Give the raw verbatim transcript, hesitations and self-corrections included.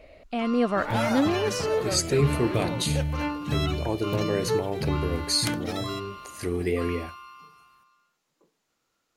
Any of our enemies? Stay for batch, and all the numerous mountain brooks run through the area.